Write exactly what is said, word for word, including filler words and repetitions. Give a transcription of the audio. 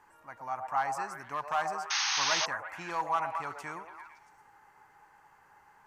like a lot of prizes, the door prizes, were right there, P O one and P O two.